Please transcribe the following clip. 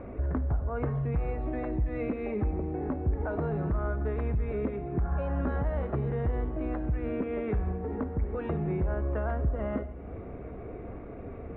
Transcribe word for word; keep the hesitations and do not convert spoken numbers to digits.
For you sweet, sweet, sweet. I go you my baby. In my head it ain't free. Fully be at